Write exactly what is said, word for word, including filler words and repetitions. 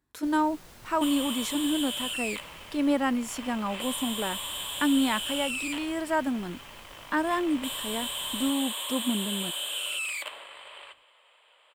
सावथुनाव फावनि अडिशन होनो थाखाय केमेरानि सिगाङाव गसंब्ला आंनि आखाइया गिलिर जादोंमोन आरो आंनि बिखाया दुब दुब मोनदोंमोन।